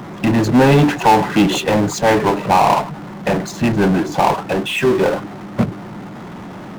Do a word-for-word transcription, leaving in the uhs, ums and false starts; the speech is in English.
It is made from fish and sago flour and seasoned with salt and sugar.